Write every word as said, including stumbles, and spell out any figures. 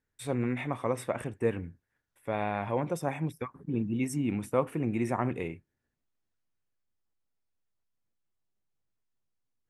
خصوصا ان احنا خلاص في اخر ترم. فهو انت صحيح مستواك في الانجليزي مستواك في الانجليزي عامل ايه؟